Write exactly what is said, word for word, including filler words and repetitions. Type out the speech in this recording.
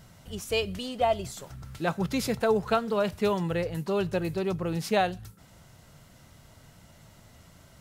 y se viralizó. La justicia está buscando a este hombre en todo el territorio provincial.